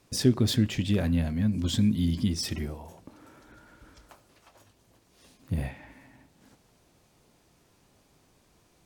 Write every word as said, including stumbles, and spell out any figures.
쓸 것을 주지 아니하면 무슨 이익이 있으리요. 예.